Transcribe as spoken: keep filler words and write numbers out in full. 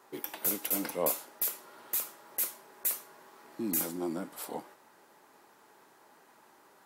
Wait, better turn it off. Hmm, I haven't done that before.